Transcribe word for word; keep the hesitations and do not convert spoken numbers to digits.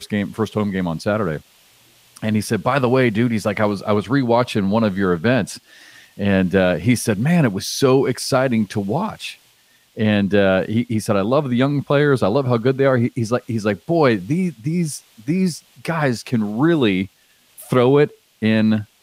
game, first home game on Saturday. And he said, by the way, dude, he's like, I was I was rewatching one of your events, and uh, he said, man, it was so exciting to watch. And uh, he, he said, I love the young players. I love how good they are. He, he's like, he's like, boy, these these these guys can really throw it in